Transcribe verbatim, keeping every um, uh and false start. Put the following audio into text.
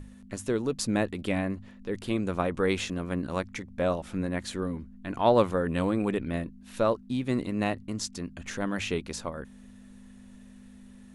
As their lips met again, there came the vibration of an electric bell from the next room, and Oliver, knowing what it meant, felt even in that instant a tremor shake his heart.